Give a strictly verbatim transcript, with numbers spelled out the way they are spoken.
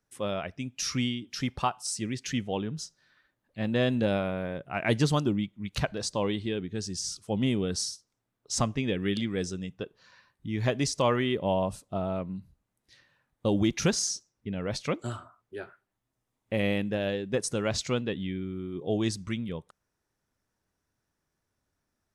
uh, I think, three three part series, three volumes. And then uh, I, I just want to re recap that story here because it's, for me, it was something that really resonated. You had this story of um, a waitress in a restaurant. Uh, yeah. And uh, that's the restaurant that you always bring your